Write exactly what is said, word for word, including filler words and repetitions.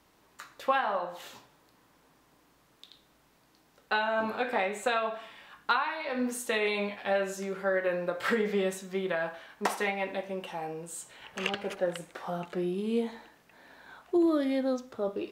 twelve. Um, okay, so I am staying, as you heard in the previous Vita, I'm staying at Nick and Ken's. And look at this puppy. Ooh, look at this puppy.